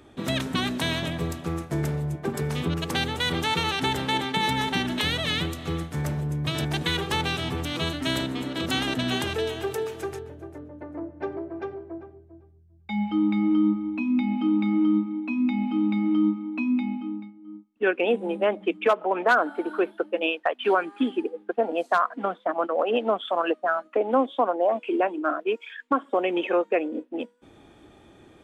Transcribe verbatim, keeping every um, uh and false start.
Gli organismi viventi più abbondanti di questo pianeta, i più antichi di questo pianeta, non siamo noi, non sono le piante, non sono neanche gli animali, ma sono i microrganismi.